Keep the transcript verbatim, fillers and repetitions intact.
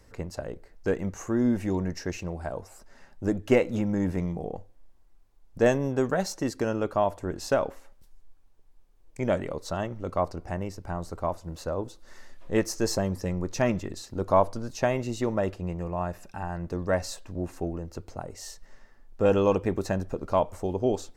intake that improve your nutritional health, that get you moving more, then the rest is going to look after itself. You know the old saying, look after the pennies, the pounds look after themselves. It's the same thing with changes. Look after the changes you're making in your life and the rest will fall into place. But a lot of people tend to put the cart before the horse.